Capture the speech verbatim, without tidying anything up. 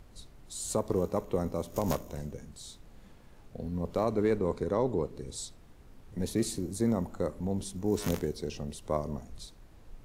saprot aptuveni tās pamattendences. Un no tāda viedokļa raugoties, mēs visi zinām, ka mums būs nepieciešams pārmaiņas.